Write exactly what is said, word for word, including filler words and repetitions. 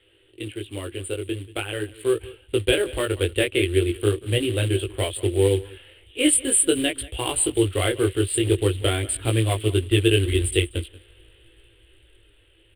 interest margins that have been battered for the better part of a decade, really, for many lenders across the world. Is this the next possible driver for Singapore's banks coming off of the dividend reinstatement?